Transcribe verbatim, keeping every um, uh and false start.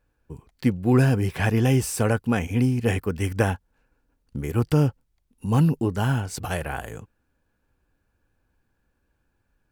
ती बुढा भिखारीलाई सडकमा हिँडिरहेको देख्दा मेरो त मन उदास भएर आयो।